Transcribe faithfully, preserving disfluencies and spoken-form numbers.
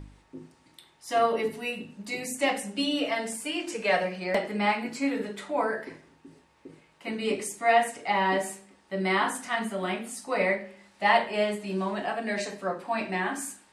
So if we do steps B and C together here, that the magnitude of the torque can be expressed as the mass times the length squared. That is the moment of inertia for a point mass.